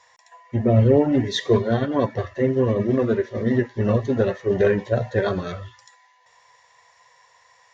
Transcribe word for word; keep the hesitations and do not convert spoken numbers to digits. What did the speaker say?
I baroni di Scorrano appartengono ad una delle famiglie più note della feudalità teramana.